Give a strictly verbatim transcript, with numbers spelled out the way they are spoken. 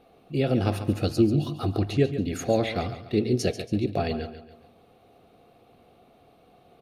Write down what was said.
ehrenhaften Versuch amputierten die Forscher den Insekten die Beine.